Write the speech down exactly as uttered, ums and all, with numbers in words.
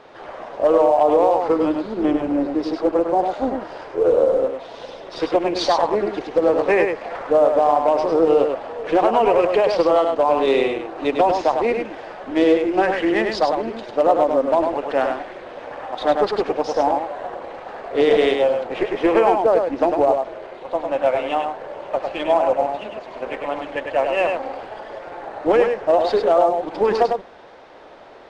Alors, alors, je me dis, mais, mais, mais c'est complètement fou. Euh, c'est comme une sardine qui se baladerait dans, dans, dans, euh, généralement, les requins se baladent dans les, les bancs de sardines, mais imaginez une sardine qui se balade dans un banc de requins. C'est un peu ce que je ressens. Et euh, j'ai eu en tête avec les angoisses. Pourtant, vous n'avez rien particulièrement à Laurentine, parce que vous avez quand même une belle carrière. Oui, alors, alors vous trouvez ça